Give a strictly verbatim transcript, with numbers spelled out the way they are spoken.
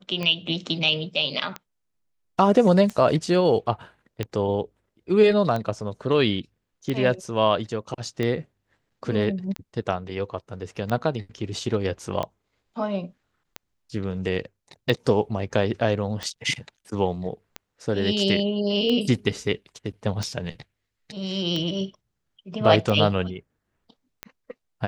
けないといけないみたいな。あ、でもなんか一応、あ、えっと、上のなんかその黒い着るやはい。つは一応貸してくれうん。てたんでよかったんですけど、中に着る白いやつははい。自分で、えっと、毎回アイロンして、ズボンもそれで着て、ピええッてして着てってましたね。ええでは、バイトじゃなのに。